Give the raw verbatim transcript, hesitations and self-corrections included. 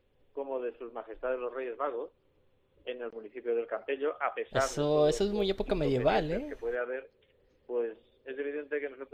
como de sus majestades los Reyes Magos en el municipio del Campello, a pesar eso, de eso es muy época medieval, ¿eh? Que puede haber, pues es evidente que nosotros